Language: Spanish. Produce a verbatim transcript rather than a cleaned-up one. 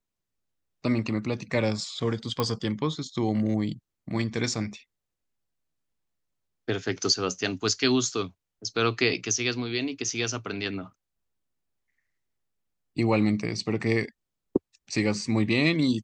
También que me platicaras sobre tus pasatiempos estuvo muy, muy interesante. Perfecto, Sebastián. Pues qué gusto. Espero que, que sigas muy bien y que sigas aprendiendo. Igualmente, espero que sigas muy bien y